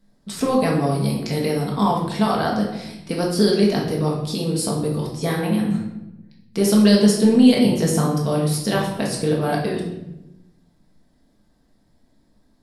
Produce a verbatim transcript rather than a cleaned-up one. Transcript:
Frågan var egentligen redan avklarad. Det var tydligt att det var Kim som begått gärningen. Det som blev desto mer intressant var hur straffet skulle vara ut